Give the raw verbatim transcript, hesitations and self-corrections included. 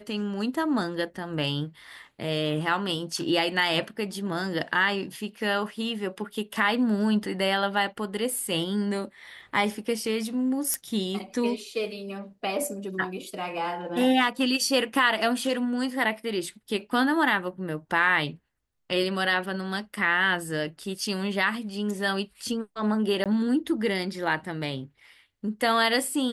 tem muita manga também, é, realmente. E aí na época de manga, ai, fica horrível porque cai muito e daí ela vai apodrecendo, aí fica cheia de Aquele mosquito. cheirinho péssimo de manga estragada, né? É aquele cheiro, cara, é um cheiro muito característico, porque quando eu morava com meu pai, ele morava numa casa que tinha um jardinzão e tinha uma mangueira muito grande lá também. Então era assim.